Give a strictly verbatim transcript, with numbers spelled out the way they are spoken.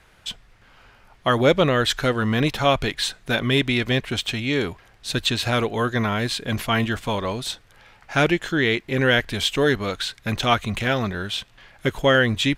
Our webinars cover many topics that may be of interest to you, such as how to organize and find your photos, how to create interactive storybooks and talking calendars, acquiring G